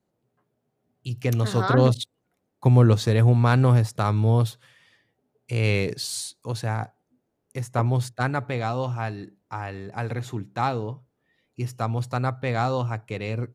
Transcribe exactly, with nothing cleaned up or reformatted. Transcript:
y que nosotros, Ajá. como los seres humanos, estamos, eh, s o sea, estamos tan apegados al al al resultado y estamos tan apegados a querer